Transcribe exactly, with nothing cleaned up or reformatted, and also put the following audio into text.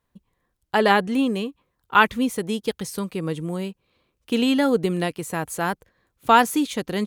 العدلی نے آٹھویں صدی کے قصوں کے مجموعے کلیلہ و دمنہ کے ساتھ ساتھ فارسی شطرنج